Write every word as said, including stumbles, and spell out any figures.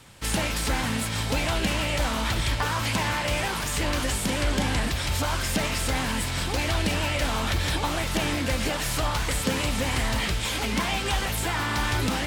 Fake friends, we don't need all. I've had it up to the ceiling. Fuck fake friends, we don't need all. Only thing they're good for is leaving. And I ain't got the time, but